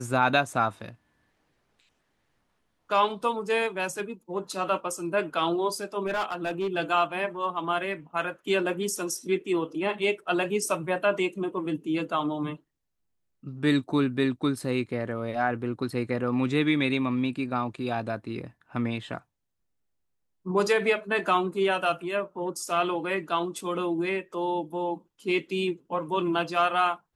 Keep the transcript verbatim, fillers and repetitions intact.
ज्यादा साफ है। गाँव तो मुझे वैसे भी बहुत ज्यादा पसंद है। गाँवों से तो मेरा अलग ही लगाव है। वो हमारे भारत की अलग ही संस्कृति होती है, एक अलग ही सभ्यता देखने को मिलती है गाँवों में। बिल्कुल बिल्कुल सही कह रहे हो यार, बिल्कुल सही कह रहे हो। मुझे भी मेरी मम्मी की गांव की याद आती है हमेशा। मुझे भी अपने गांव की याद आती है। बहुत साल हो गए गांव छोड़े हुए, तो वो खेती और वो नजारा